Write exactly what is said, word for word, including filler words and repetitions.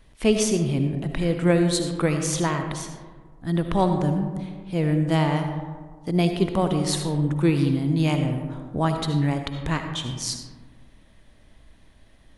Facing him appeared rows of grey slabs, and upon them, here and there, the naked bodies formed green and yellow, white and red patches.